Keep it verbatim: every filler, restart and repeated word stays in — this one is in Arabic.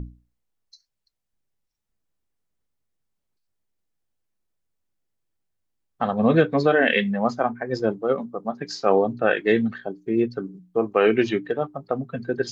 أنا من وجهة نظري إن مثلا حاجة زي البايو انفورماتكس، أو أنت جاي من خلفية بتوع البيولوجي وكده، فأنت ممكن تدرس